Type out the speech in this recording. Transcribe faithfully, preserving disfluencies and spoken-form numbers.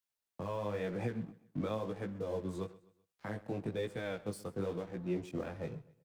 اه يعني بحب اه بحب اه بالظبط، حاجة تكون كده إيه فيها قصة كده والواحد يمشي معاها يعني.